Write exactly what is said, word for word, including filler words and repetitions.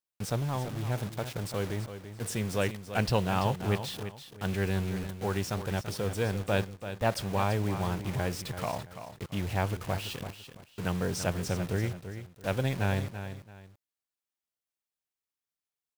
And somehow we haven't touched on soybean, it seems like, until now, which one hundred forty something episodes in, but that's why we want you guys to call. If you have a question, the number is seven seven three, seven eight nine,